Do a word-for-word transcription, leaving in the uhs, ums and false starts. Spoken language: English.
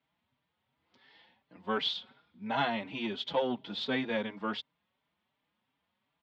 In verse nine, he is told to say that in verse